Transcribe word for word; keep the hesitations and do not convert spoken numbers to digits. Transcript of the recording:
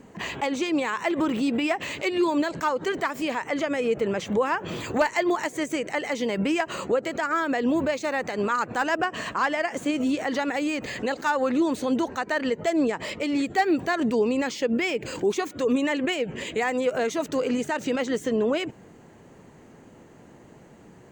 الجامعة البورقيبية اليوم نلقاو ترتع فيها الجمعيات المشبوهة والمؤسسات الأجنبية وتتعامل مباشرة مع الطلبة. على رأس هذه الجمعيات نلقاو اليوم صندوق قطر للتنمية اللي تم طرده من الشباك وشفتوا من الباب، يعني شفتوا اللي صار في مجلس النواب.